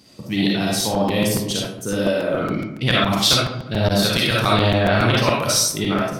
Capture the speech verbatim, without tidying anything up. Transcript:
att vi är svaga i stort sett eh, hela matchen. Eh, så jag tycker att han är, han är klart bäst i United.